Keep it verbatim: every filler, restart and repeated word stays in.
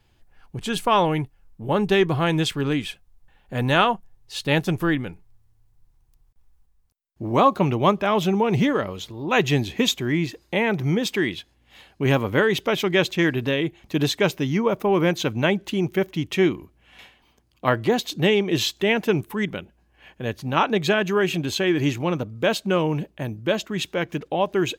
which is following one day behind this release. And now, Stanton Friedman. Welcome to one thousand one Heroes, Legends, Histories, and Mysteries. We have a very special guest here today to discuss the U F O events of nineteen fifty-two. Our guest's name is Stanton Friedman, and it's not an exaggeration to say that he's one of the best known and best respected authors